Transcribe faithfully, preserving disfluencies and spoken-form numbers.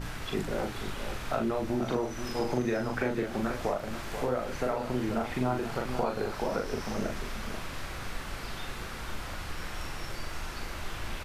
eccetera, hanno avuto, come dire, hanno creato una squadra. Ora sarà come dire, una finale tra squadre e squadre, come